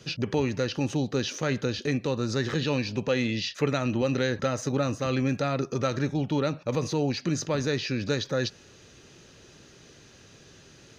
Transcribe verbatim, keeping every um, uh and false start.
depois das consultas feitas em todas as regiões do país. Fernando André, da Segurança Alimentar da Agricultura, avançou os principais eixos destas